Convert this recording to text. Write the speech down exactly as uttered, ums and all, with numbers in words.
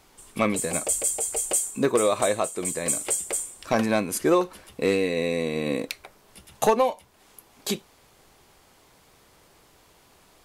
まあみたいな。で、これはハイハットみたいな感じなんですけど、えー、このキッ